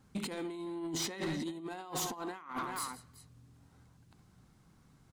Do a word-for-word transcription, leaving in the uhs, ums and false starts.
من شر ما صنعت